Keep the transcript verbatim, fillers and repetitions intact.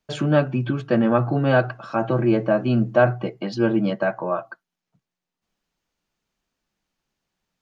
Gaixotasunak dituzten emakumeak, jatorri eta adin tarte ezberdinetakoak.